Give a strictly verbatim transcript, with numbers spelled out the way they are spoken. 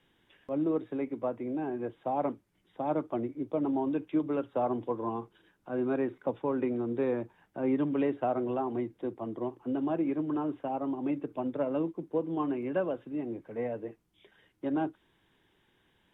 வள்ளுவர் சிலைக்கு பார்த்தீங்கன்னா இந்த சாரம் சாரப்பணி, இப்போ நம்ம வந்து டியூபுலர் சாரம் போடுறோம், அது மாதிரி ஸ்கஃபோல்டிங் வந்து இரும்புலே சாரங்கள்லாம் அமைத்து பண்ணுறோம். அந்த மாதிரி இரும்பு நாள் சாரம் அமைத்து பண்ணுற அளவுக்கு போதுமான இட வசதி அங்கே கிடையாது. ஏன்னா